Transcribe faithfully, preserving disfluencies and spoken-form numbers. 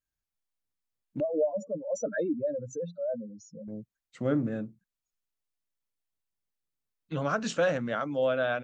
لا هو اصلا اصلا عيب يعني، بس قشطه يعني، بس يعني مش مهم يعني. هو ما حدش فاهم يا عم، هو انا يعني